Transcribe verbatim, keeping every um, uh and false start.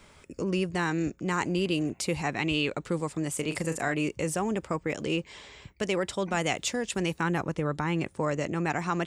leave them not needing to have any approval from the city because it's already zoned appropriately. But they were told by that church when they found out what they were buying it for that no matter how much